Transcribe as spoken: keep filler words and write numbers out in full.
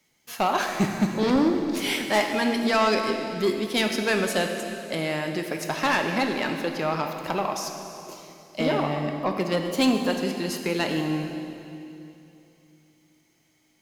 För? Mm. Nej, men jag, vi, vi kan ju också börja med att säga att eh, du faktiskt var här i helgen för att jag har haft kalas. Eh, ja. Och att vi hade tänkt att vi skulle spela in